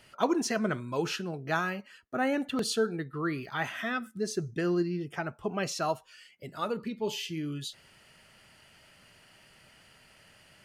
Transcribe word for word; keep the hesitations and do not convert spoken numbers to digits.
I wouldn't say I'm an emotional guy, but I am to a certain degree. I have this ability to kind of put myself in other people's shoes